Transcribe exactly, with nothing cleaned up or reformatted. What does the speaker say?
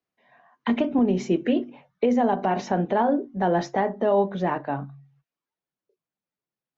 Aquest municipi és a la part central de l'estat d'Oaxaca.